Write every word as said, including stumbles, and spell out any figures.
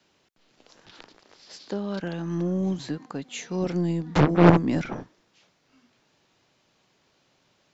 старая музыка черный бумер